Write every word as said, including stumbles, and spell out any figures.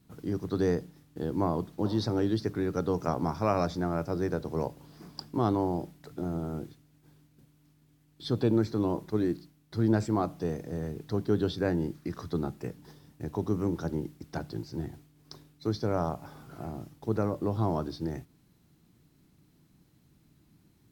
いうことで、えーまあ、お, おじいさんが許してくれるかどうか、まあ、ハラハラしながら訪ねたところ、まああのうん、書店の人の取り取りなしもあって、えー、東京女子大に行くことになって、えー、国文科に行ったっていうんですね。そうしたら幸田露伴はですね、